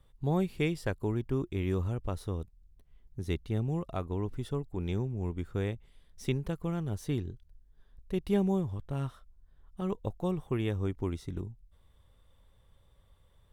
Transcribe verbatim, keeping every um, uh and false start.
মই সেই চাকৰিটো এৰি অহাৰ পাছত যেতিয়া মোৰ আগৰ অফিচৰ কোনেও মোৰ বিষয়ে চিন্তা কৰা নাছিল তেতিয়া মই হতাশ আৰু অকলশৰীয়া হৈ পৰিছিলোঁ।